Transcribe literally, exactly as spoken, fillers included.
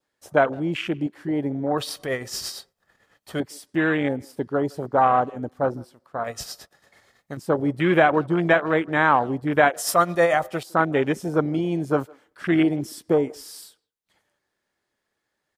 that we should be creating more space to experience the grace of God in the presence of Christ. And so we do that. We're doing that right now. We do that Sunday after Sunday. This is a means of creating space.